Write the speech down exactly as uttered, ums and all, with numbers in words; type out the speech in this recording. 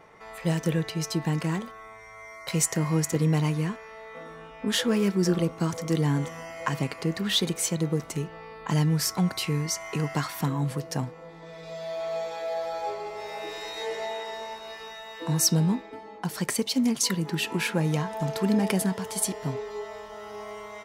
Fleur de lotus du Bengale, cristaux roses de l'Himalaya, Ushuaïa vous ouvre les portes de l'Inde avec de douces élixirs de beauté à la mousse onctueuse et au parfum envoûtant. En ce moment, offre exceptionnelle sur les douches Ushuaïa dans tous les magasins participants.